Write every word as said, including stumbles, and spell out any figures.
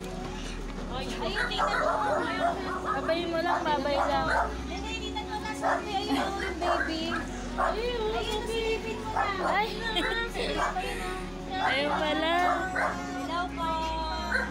Ayun, tingnan mo. Babayin mo lang, babay lang. Nanainitan mo na sabi. Ayun, baby. Ayun, ayun, silipin mo na. Ay, ayun pala.